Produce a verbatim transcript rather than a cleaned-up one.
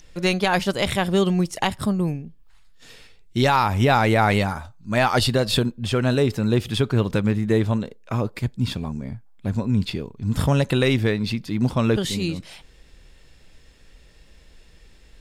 Ik denk, ja, als je dat echt graag wilde, moet je het eigenlijk gewoon doen. Ja, ja, ja, ja. Maar ja, als je daar zo, zo naar leeft, dan leef je dus ook de hele tijd met het idee van... oh, ik heb het niet zo lang meer. Lijkt me ook niet chill. Je moet gewoon lekker leven en je ziet, je moet gewoon leuke dingen doen. Precies.